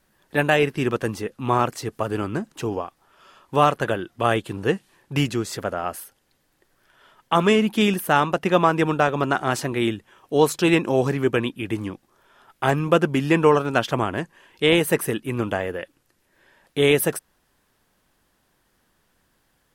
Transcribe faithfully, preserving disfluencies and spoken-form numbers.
രണ്ടായിരത്തി ഇരുപത്തിയഞ്ച് മാർച്ച് പതിനൊന്ന് ചൊവ്വ. വാർത്തകൾ വായിക്കുന്നത് ദിജു ശിവദാസ്. അമേരിക്കയിൽ സാമ്പത്തിക മാന്ദ്യമുണ്ടാകുമെന്ന ആശങ്കയിൽ ഓസ്ട്രേലിയൻ ഓഹരി വിപണി ഇടിഞ്ഞു. അൻപത് ബില്യൺ ഡോളറിന്റെ നഷ്ടമാണ് എ എസ് എക്സിൽ ഇന്നുണ്ടായത്. A S X